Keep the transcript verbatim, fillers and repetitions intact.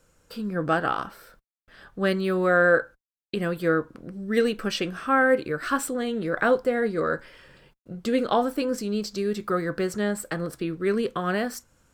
working your butt off, when you're, you know, you're really pushing hard, you're hustling, you're out there, you're doing all the things you need to do to grow your business. And let's be really honest,